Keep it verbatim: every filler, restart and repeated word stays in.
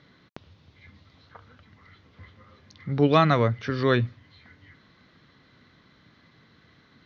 буланова чужой